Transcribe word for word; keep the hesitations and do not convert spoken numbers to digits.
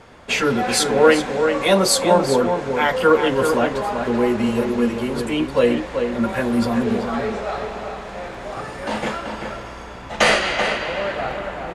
Sure that the scoring and the scoreboard accurately reflect the way the, uh, the way the game is being played and the penalties on the board.